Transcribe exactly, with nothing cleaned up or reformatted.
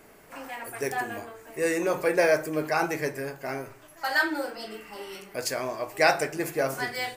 देख तुम ये इन पहले तुम्हें कहाँ दिखाए थे? कहाँ? पलमनूर में दिखाई है। अच्छा अब क्या तकलीफ क्या होती है?